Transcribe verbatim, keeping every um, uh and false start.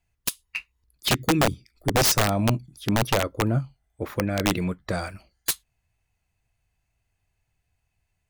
Kikumi ku bisaamu kimu kyakuna ofuna abiri mu ttaano.